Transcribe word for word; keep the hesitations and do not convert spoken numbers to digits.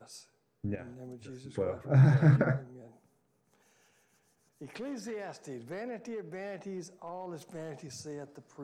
Yes. Yeah. In the name of Jesus Christ. Amen. Ecclesiastes, vanity of vanities, all this vanity saith the priest.